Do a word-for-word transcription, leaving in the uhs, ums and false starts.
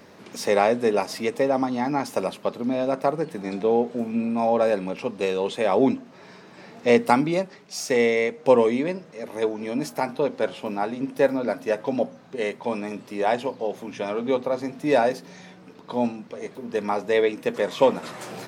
será desde las siete de la mañana hasta las cuatro y media de la tarde, teniendo una hora de almuerzo de doce a una. Eh, también se prohíben reuniones tanto de personal interno de la entidad como eh, con entidades o, o funcionarios de otras entidades con, eh, de más de veinte personas.